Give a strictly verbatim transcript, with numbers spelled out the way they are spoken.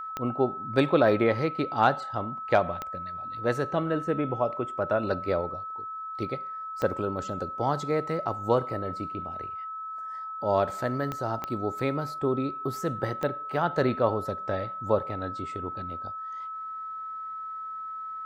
उनको बिल्कुल आइडिया है कि आज हम क्या बात करने वाले हैं। वैसे थंबनेल से भी बहुत कुछ पता लग गया होगा आपको, ठीक है। सर्कुलर मोशन तक पहुंच गए थे, अब वर्क एनर्जी की बारी है। और फेनमैन साहब की वो फेमस स्टोरी, उससे बेहतर क्या तरीका हो सकता है वर्क एनर्जी शुरू करने का।